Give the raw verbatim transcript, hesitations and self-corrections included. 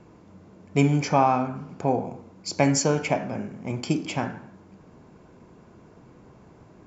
Lim Chuan Poh Spencer Chapman and Kit Chan